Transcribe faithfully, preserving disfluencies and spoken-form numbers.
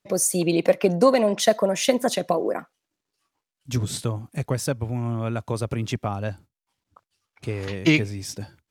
Possibili, perché dove non c'è conoscenza c'è paura. Giusto, e questa è proprio la cosa principale che che E esiste.